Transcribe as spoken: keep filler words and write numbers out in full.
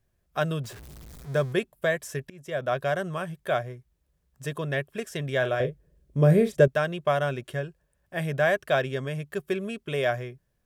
Anuj the big fat city जे अदाकारनि मां हिकु आहे, जेको नेटफ्लिक्स इंडिया लाइ महेश दत्तानी पारां लिखियलु ऐं हिदायतकारीअ में हिकु फ़िल्मी प्ले आहे।